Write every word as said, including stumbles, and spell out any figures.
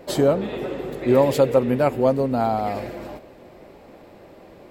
Y vamos a terminar jugando una